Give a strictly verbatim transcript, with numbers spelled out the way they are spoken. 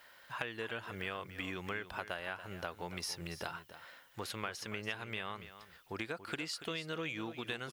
할례를 하며 미움을 받아야 한다고 믿습니다. 무슨 말씀이냐 하면 우리가 그리스도인으로 요구되는